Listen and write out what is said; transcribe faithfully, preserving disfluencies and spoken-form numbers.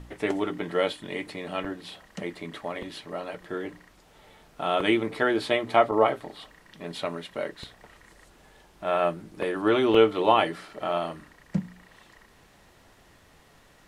if they would have been dressed in the eighteen hundreds, eighteen twenties, around that period. Uh, they even carry the same type of rifles in some respects. Um, they really lived a life. Um,